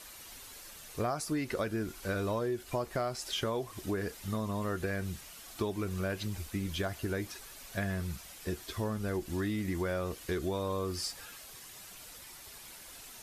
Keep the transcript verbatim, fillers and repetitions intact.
Last week I did a live podcast show with none other than Dublin legend The Ejaculate, and it turned out really well. It was